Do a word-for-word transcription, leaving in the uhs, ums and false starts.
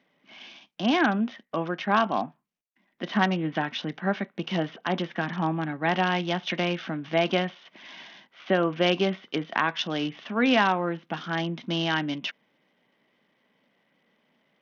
and over travel. The timing is actually perfect because I just got home on a red eye yesterday from Vegas. So Vegas is actually three hours behind me. I'm in